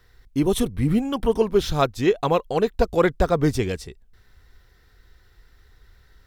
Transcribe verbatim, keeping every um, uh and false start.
এ বছর বিভিন্ন প্রকল্পের সাহায্যে আমার অনেকটা করের টাকা বেঁচে গেছে।